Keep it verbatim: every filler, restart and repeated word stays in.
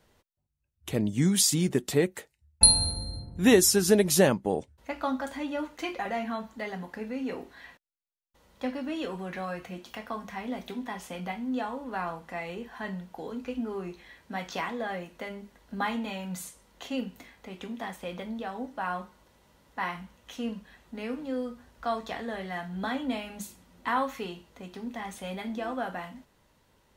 Can you see the tick? This is an example. Các con có thấy dấu tick ở đây không? Đây là một cái ví dụ. Trong cái ví dụ vừa rồi thì các con thấy là chúng ta sẽ đánh dấu vào cái hình của cái người mà trả lời tên My name's Kim. Thì chúng ta sẽ đánh dấu vào bạn Kim. Nếu như câu trả lời là My name's Alfie thì chúng ta sẽ đánh dấu vào bạn